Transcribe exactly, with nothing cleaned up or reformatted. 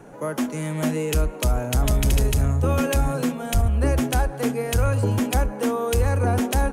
Por ti me tiro toda la munición. Todo lejos, dime dónde estás. Te quiero chingar, te voy a arrastrar.